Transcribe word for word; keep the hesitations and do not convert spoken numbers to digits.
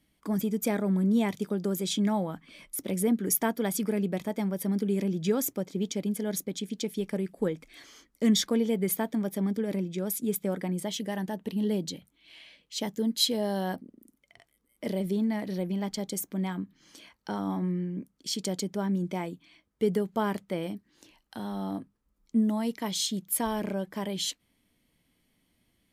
Constituția României, articolul douăzeci și nouă. Spre exemplu, statul asigură libertatea învățământului religios potrivit cerințelor specifice fiecărui cult. În școlile de stat, învățământul religios este organizat și garantat prin lege. Și atunci revin, revin la ceea ce spuneam um, și ceea ce tu aminteai. Pe de o parte, uh, noi ca și țară care își